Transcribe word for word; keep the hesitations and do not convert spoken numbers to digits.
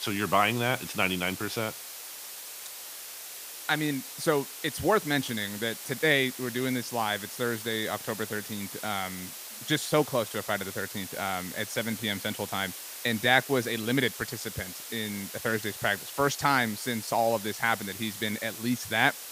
So you're buying that? It's ninety-nine percent? I mean, so it's worth mentioning that today we're doing this live. It's Thursday, October thirteenth, um, just so close to a Friday the thirteenth um, at seven p.m. Central Time. And Dak was a limited participant in Thursday's practice. First time since all of this happened that he's been at least that.